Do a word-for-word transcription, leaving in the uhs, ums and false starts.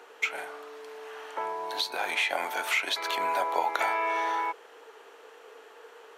Zdaj się we wszystkim na Boga,